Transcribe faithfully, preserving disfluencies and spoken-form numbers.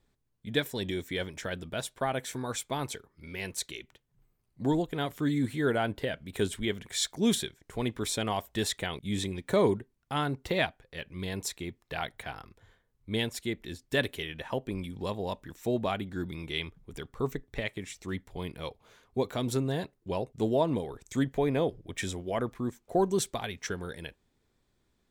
You definitely do if you haven't tried the best products from our sponsor, Manscaped. We're looking out for you here at On Tap because we have an exclusive twenty percent off discount using the code ONTAP at manscaped dot com. Manscaped is dedicated to helping you level up your full body grooming game with their Perfect Package three point oh. What comes in that? Well, the Lawnmower three point oh, which is a waterproof, cordless body trimmer and a